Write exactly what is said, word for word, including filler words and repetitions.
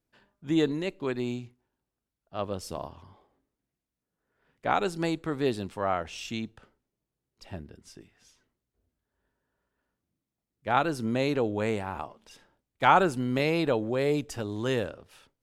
the iniquity of us all. God has made provision for our sheep tendencies. God has made a way out. God has made a way to live.